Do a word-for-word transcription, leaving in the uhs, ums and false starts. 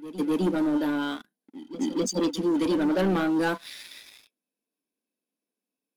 che derivano da le serie tivù derivano dal manga,